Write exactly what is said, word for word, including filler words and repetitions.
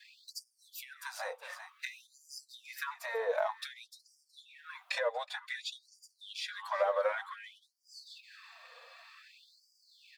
Sai, tante autorità che ho avuto il piacere di conoscere e collaborare con loro.